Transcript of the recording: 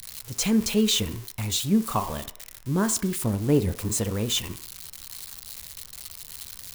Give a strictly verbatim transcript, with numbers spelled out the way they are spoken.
The temptation, as you call it, must be for later consideration.